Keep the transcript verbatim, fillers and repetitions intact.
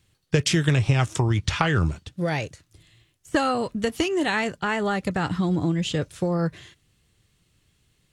that you're going to have for retirement. Right. So the thing that I, I like about home ownership for